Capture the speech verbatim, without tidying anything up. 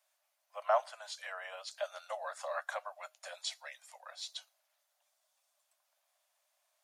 The mountainous areas and the north are covered with dense rainforest.